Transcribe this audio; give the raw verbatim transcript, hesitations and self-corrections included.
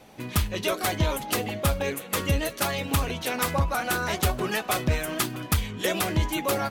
Ejo kaya utkedi papel, ejene time mori chana papana, ejo kune papel. Lemoni jibora